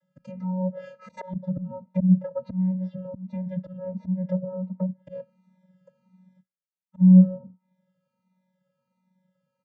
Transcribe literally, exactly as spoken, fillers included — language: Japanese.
けど、普通に子供って見たことないでしょ。全然隣に住んでるところとかって。うん。